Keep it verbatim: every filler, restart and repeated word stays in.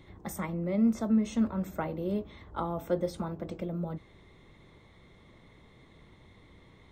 assignment submission on Friday uh, for this one particular module.